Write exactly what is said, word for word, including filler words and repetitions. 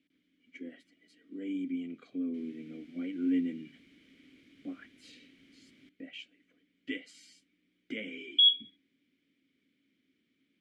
dressed in his Arabian clothing of white linen, but especially for this day.